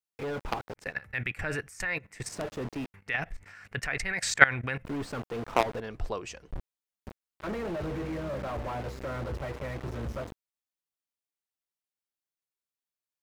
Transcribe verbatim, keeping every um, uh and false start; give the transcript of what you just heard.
air pockets in it, and because it sank to such a deep depth, the Titanic's stern went through something called an implosion. I made another video about why the stern of the Titanic is in such